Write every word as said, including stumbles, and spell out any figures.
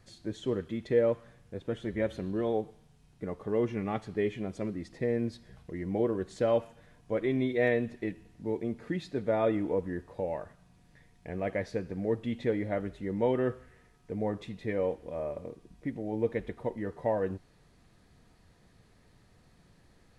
this sort of detail, especially if you have some real, you know, corrosion and oxidation on some of these tins or your motor itself. But in the end, it will increase the value of your car. And like I said, the more detail you have into your motor, the more detail uh, people will look at the, your car and